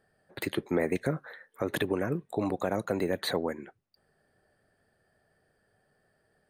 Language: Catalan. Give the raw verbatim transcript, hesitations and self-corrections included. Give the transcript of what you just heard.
Aptitud mèdica, el tribunal convocarà el candidat següent.